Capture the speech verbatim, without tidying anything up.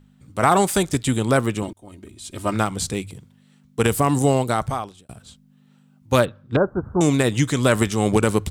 But I don't think that you can leverage on Coinbase, if I'm not mistaken. But if I'm wrong, I apologize. But let's assume that you can leverage on whatever